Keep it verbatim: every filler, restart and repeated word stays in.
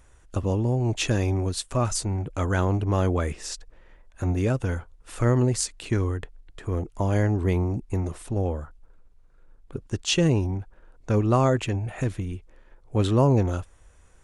of a long chain was fastened around my waist, and the other firmly secured to an iron ring in the floor. But the chain, though large and heavy, was long enough